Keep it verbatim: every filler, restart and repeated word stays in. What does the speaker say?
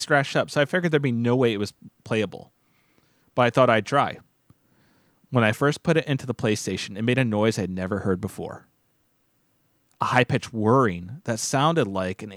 scratched up. So I figured there'd be no way it was playable. But I thought I'd try. When I first put it into the PlayStation, it made a noise I'd never heard before. A high-pitched whirring that sounded like an